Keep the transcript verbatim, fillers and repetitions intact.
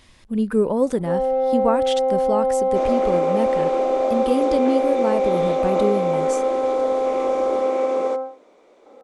When he grew old enough, he watched the flocks of the people of Mecca and gained a meager livelihood by doing this.